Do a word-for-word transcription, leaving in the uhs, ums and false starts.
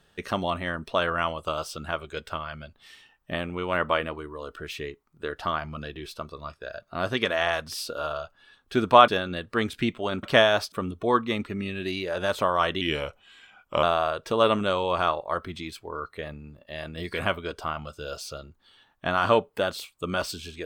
they come on here and play around with us and have a good time. And, and we want everybody to know we really appreciate their time when they do something like that. And I think it adds uh, to the podcast, and it brings people in cast from the board game community. Uh, that's our idea. Uh, uh, to let them know how R P Gs work, and, and you can have a good time with this. And, and I hope that's the message is getting